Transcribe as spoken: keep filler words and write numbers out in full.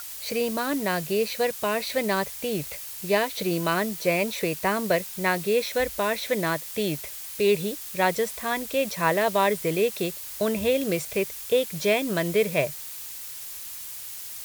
श्रीमान नागेश्वर पार्श्वनाथ तीर्थ या श्रीमान जैन श्वेतांबर नागेश्वर पार्श्वनाथ तीर्थ, पेढ़ी, राजस्थान के झालावाड़ जिले के उन्हेल में स्थित एक जैन मंदिर है।